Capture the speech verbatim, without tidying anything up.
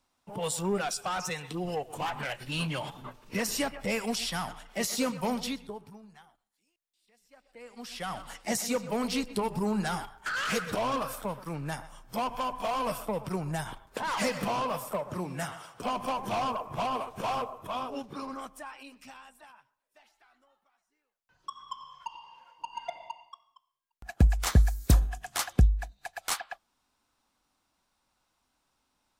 Postura, fazendo o quadradinho. Desce até o chão, esse é o bonde do Brunão. Desce até o chão, esse é o bonde do Brunão. Rebola for Brunão, bola, bola for Brunão. Rebola for Brunão, bola, bola, bola, bola, bola. O Bruno tá em casa, festa no Brasil.